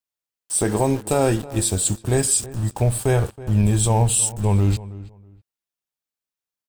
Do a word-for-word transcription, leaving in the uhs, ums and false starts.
Sa grande taille et sa souplesse lui confèrent une aisance dans le jeu.